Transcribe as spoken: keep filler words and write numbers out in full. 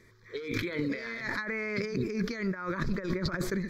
एक ही अंडे। अरे एक एक ही अंडा होगा अंकल के पास।